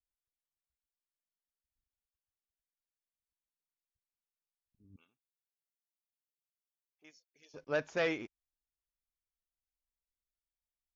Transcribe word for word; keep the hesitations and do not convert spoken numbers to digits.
He's he's let's say